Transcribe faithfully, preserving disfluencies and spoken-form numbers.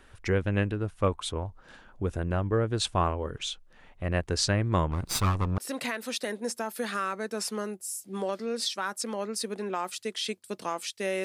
driven into the forecastle with a number of his followers, and at the same moment saw the... Trotzdem kein Verständnis dafür habe, dass man Models, schwarze Models über den Laufsteg schickt, wo draufsteht